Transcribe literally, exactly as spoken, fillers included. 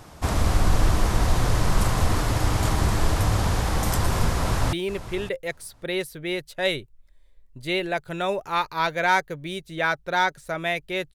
greenfield expressway छै, जे लखनउ आ आगराक बीच यात्राक समयकेँ